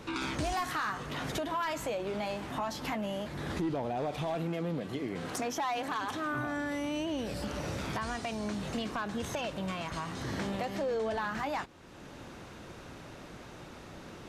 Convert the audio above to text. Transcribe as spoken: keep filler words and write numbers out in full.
นี่แหละค่ะชุดท่อไอเสียอยู่ใน Porsche คันนี้พี่บอกแล้วว่าท่อที่นี่ไม่เหมือนที่อื่นไม่ใช่ค่ะใช่แล้วมันเป็นมีความพิเศษยังไงอะคะก็คือเวลาถ้าอยาก